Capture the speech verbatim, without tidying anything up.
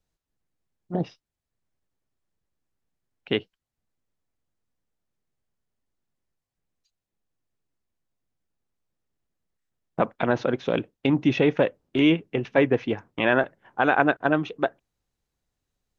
ماشي. اوكي. طب انا اسالك سؤال، انت شايفه ايه الفايده فيها؟ يعني انا انا انا انا مش